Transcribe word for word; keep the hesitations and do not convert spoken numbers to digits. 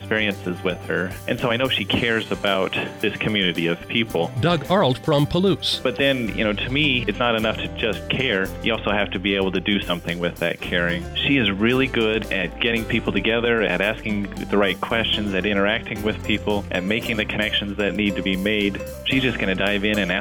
experiences with her. And so I know she cares about this community of people. Doug Arlt from Palouse. But then, you know, to me, it's not enough to just care. You also have to be able to do something with that caring. She is really good at getting people together, at asking the right questions, at interacting with people, at making the connections that need to be made. She's just going to dive in and ask